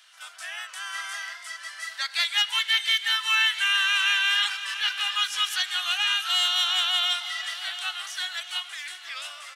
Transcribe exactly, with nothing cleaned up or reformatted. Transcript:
De aquella muñequita buena, ya como su señor dorado, el balón se le convirtió.